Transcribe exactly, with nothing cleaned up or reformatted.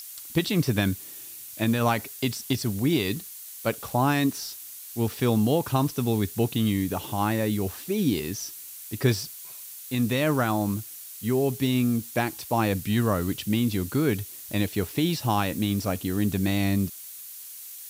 pitching to them, and they're like, it's it's weird, but clients will feel more comfortable with booking you the higher your fee is, because in their realm, you're being backed by a bureau, which means you're good. And if your fee's high, it means like you're in demand.